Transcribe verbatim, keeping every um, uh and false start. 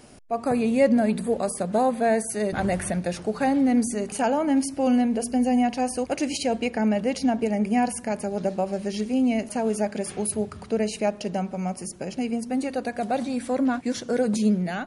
Pokoje jedno- i dwuosobowe z aneksem też kuchennym, z salonem wspólnym do spędzania czasu. Oczywiście opieka medyczna, pielęgniarska, całodobowe wyżywienie, cały zakres usług, które świadczy Dom Pomocy Społecznej, więc będzie to taka bardziej forma już rodzinna.